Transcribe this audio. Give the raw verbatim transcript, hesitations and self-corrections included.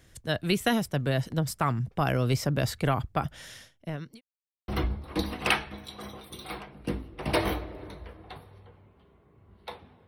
Vissa hästar börjar, de stampar och vissa börjar skrapa. Um,